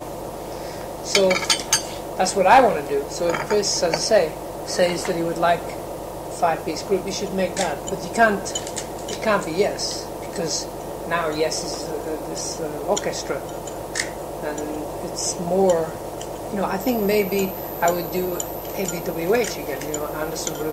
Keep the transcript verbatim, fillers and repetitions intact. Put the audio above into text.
So that's what I want to do. So if Chris, as I say, says that he would like a five-piece group, you should make that. But you can't, it can't be Yes, because now Yes is uh, this uh, orchestra, and it's more, you know, I think maybe I would do A B W H again, you know, Anderson